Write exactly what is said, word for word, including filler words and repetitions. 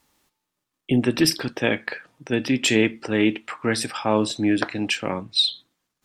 In the discotheque, the D J played progressive house music and trance.